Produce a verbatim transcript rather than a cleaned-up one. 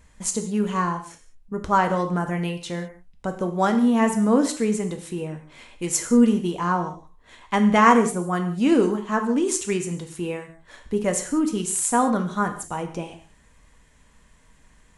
"The rest of you have," replied Old Mother Nature, "but the one he has most reason to fear is Hooty the Owl, and that is the one you have least reason to fear, because Hooty seldom hunts by day."